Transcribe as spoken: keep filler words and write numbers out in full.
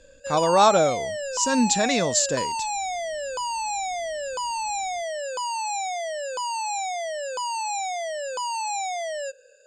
Colorado, Centennial State.